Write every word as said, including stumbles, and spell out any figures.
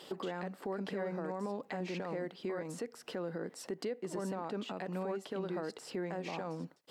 ground at four comparing normal and impaired hearing six kilohertz. The dip is a symptom of noise-induced hearing loss.